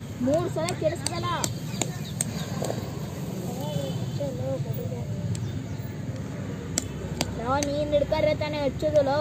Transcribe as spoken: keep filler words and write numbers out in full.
ಮೂರು ಸಲ ಕೆಡಿಸ್ದಲ್ಲ ನಾವು ನೀನು ಹಿಡ್ಕರೆ ತಾನೇ ಹಚ್ಚೋದಲ್ಲ